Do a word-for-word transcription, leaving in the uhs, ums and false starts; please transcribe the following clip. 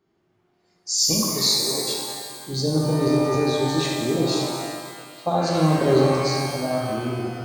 Cinco pessoas usando camisetas azuis escuras fazem uma apresentação na rua.